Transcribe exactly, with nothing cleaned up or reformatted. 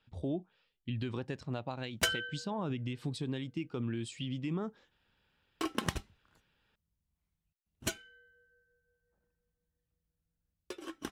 Pro, il devrait être un appareil très puissant avec des fonctionnalités comme le suivi des mains,